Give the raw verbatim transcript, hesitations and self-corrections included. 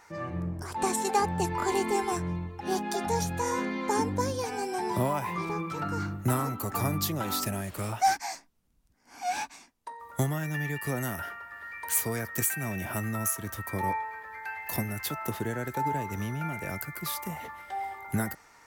私だってこれでもれっきとしたヴァンパイアなのに。おい、なんか勘違いしてないか？お前の魅力はな、そうやって素直に反応するところ。こんなちょっと触れられたぐらいで耳まで赤くして、なんか